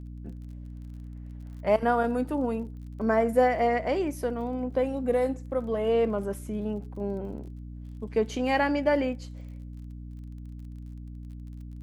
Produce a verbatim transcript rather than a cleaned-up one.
É, não, é muito ruim. Mas é, é, é isso, eu não, não tenho grandes problemas, assim, com... O que eu tinha era amidalite.